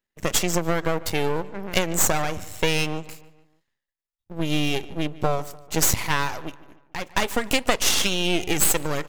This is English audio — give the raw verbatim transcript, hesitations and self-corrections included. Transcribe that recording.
that she's a Virgo too, mm-hmm. and so I think we we both just have. We, I, I forget that she is similar